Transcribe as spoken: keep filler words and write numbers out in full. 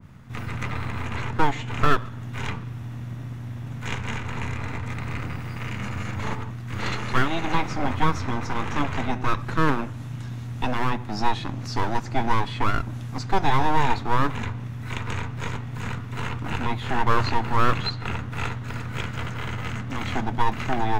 First herb. So we need to make some adjustments and attempt to get that cone in the right position. So let's give that a shot. Let's go the other way as well. Let's make sure it also works. Make sure the bed truly